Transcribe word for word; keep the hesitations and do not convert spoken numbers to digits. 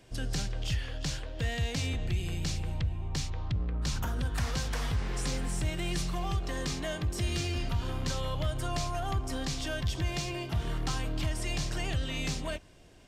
To touch, baby. I look around since city's cold and empty. No one's around to judge me. I can see clearly when